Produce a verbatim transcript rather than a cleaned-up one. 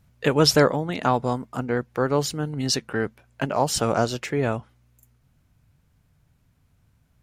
It was their only album under Bertelsmann Music Group, and also as a trio.